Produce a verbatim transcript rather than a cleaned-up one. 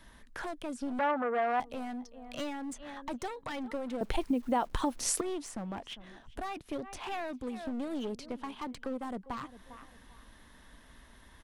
cook, as you know, Marilla, and, and I don't mind going to a picnic without puffed sleeves so much, but I'd feel terribly humiliated if I had to go without a bath.